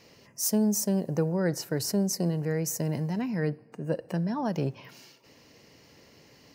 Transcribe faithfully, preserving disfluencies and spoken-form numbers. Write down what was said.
Soon, soon, the words for soon, soon, and very soon, and then I heard the, the melody.